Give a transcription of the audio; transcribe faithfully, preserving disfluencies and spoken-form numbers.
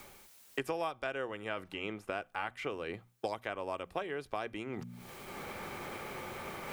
it's a lot better when you have games that actually block out a lot of players by being